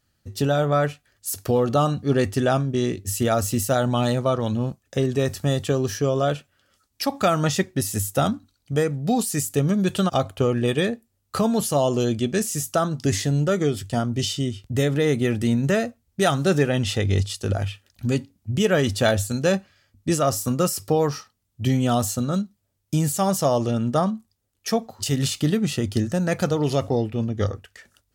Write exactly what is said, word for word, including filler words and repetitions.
var. Spordan üretilen bir siyasi sermaye var. Onu elde etmeye çalışıyorlar. Çok karmaşık bir sistem ve bu sistemin bütün aktörleri kamu sağlığı gibi sistem dışında gözüken bir şey devreye girdiğinde bir anda direnişe geçtiler. Ve bir ay içerisinde biz aslında spor dünyasının insan sağlığından çok çelişkili bir şekilde ne kadar uzak olduğunu gördük.